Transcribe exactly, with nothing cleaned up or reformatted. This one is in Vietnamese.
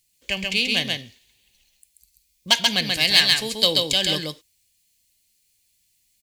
trong trí mình, bắt mình phải làm phu tù cho luật.